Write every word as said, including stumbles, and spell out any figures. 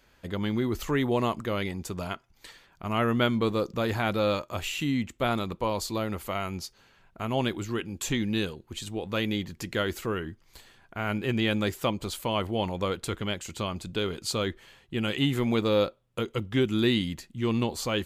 I mean, we were three one up going into that. And I remember that they had a, a huge banner, the Barcelona fans, and on it was written two nil, which is what they needed to go through. And in the end, they thumped us five one, although it took them extra time to do it. So, you know, even with a, a, a good lead, you're not safe